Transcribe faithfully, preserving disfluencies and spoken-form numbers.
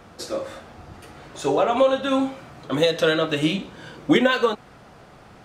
stuff. So what I'm gonna do, I'm here turning up the heat. We're not gonna